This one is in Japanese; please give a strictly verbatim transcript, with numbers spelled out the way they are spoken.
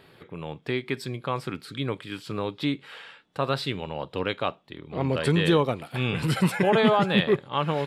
の締結に関する次の記述のうち正しいものはどれかっていう問題で。あ、もう全然わかんない。うん、これはね、あの、